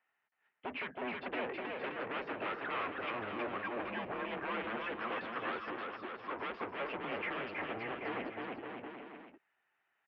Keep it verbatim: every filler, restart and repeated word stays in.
Get your date today at Progressive dot com. Progressive, Progressive, Progressive, Progressive,